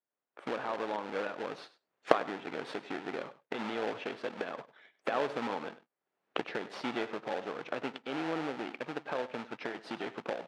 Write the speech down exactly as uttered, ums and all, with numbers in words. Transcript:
for however long ago that was, five years ago, six years ago, and Neil Olshey said no, that was the moment to trade C J for Paul George. I think anyone in the league, I think the Pelicans would trade C J for Paul